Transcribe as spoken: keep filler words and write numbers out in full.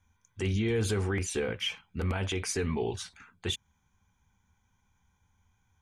The years of research, the magic symbols, the